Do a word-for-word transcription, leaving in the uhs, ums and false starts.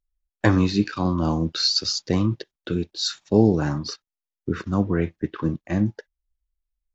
A musical note sustained to its full length, with no break between end.